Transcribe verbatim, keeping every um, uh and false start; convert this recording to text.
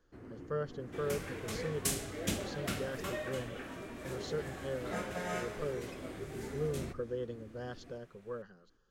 At first inferred the vicinity of Saint Ghastly Glen, and a certain air of repose, with gloom pervading a vast stack of warehouses.